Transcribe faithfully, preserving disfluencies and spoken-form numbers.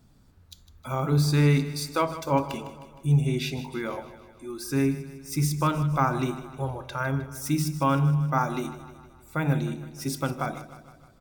How to say stop talking in Haitian Creole? You say suspend parler. One more time, suspend parler. Finally, suspend parler.